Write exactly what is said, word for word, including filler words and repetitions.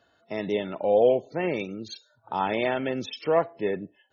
and in all things I am instructed